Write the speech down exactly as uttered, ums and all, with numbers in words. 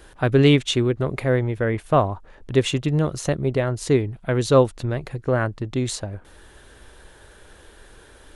I believed she would not carry me very far, but if she did not set me down soon, I resolved to make her glad to do so.